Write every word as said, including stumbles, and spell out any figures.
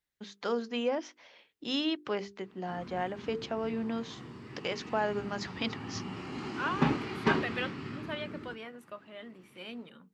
unos dos días y pues de la ya a la fecha voy unos tres cuadros más o menos. Ah, qué suerte, pero no sabía que podías escoger el diseño.